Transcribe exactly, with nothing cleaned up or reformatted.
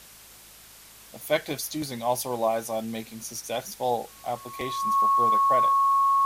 Effective stoozing also relies on making successful applications for further credit.